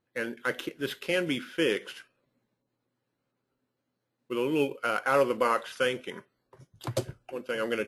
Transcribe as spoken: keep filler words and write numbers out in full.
and I can, this can be fixed with a little uh, out-of-the-box thinking. One thing I'm going to